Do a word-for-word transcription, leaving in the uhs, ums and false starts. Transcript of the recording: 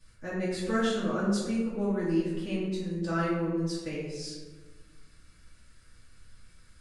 An expression of unspeakable relief came to the dying woman's face.